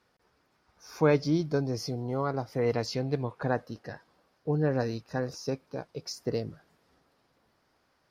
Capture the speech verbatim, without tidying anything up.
Fue allí donde se unió a la Federación Democrática, una radical secta extrema.